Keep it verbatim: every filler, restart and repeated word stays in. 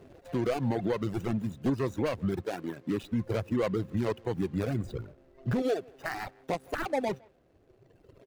która mogłaby wyrządzić dużo zła w Myrtanie, jeśli trafiłaby w nieodpowiednie ręce. Głupcze! To samo może...